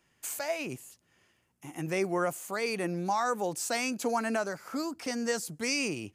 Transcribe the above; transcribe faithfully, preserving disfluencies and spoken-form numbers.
faith. And they were afraid and marveled, saying to one another, who can this be?